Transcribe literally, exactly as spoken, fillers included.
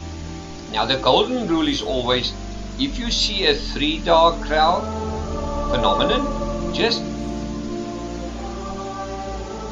Now the golden rule is always, if you see a three dark cloud phenomenon, just